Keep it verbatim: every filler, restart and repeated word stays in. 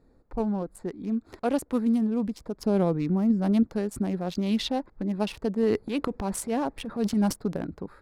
pomocy im oraz powinien lubić to, co robi. Moim zdaniem to jest najważniejsze, ponieważ wtedy jego pasja przechodzi na studentów.